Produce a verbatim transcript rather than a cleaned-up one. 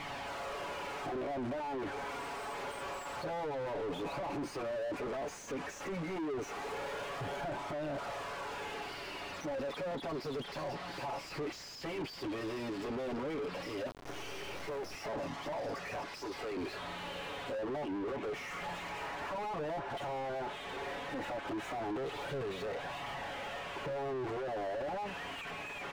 and went down. Oh, what was wrong for about sixty years. Well, they came up onto the top path, which seems to be the, the main route here. Full full of bottle caps and things. They're modern rubbish. However, uh, if I can find it, who is it? Down there.